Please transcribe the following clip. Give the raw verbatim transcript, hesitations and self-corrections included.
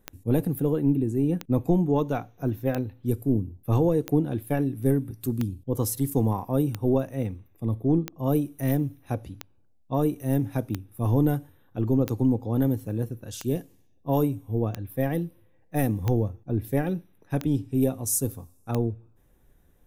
ولكن في اللغة الإنجليزية نقوم بوضع الفعل يكون، فهو يكون الفعل verb to be وتصريفه مع I هو am، فنقول I am happy. I am happy، فهنا الجملة تكون مكونة من ثلاثة أشياء. I هو الفاعل، am هو الفعل، happy هي الصفة أو